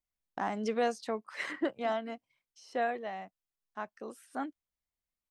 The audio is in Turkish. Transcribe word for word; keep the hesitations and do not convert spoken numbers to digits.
Bence biraz çok yani şöyle, haklısın.